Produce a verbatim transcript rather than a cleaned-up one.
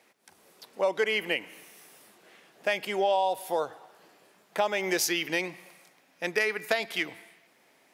Well, good evening. Thank you all for coming this evening. And David, thank you